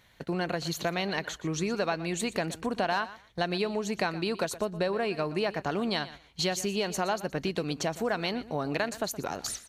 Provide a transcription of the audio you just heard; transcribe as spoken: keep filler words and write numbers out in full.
Un enregistrament exclusiu de Bad Music ens portarà la millor música en viu que es pot veure i gaudir a Catalunya, ja sigui en sales de petit o mitjà aforament o en grans festivals.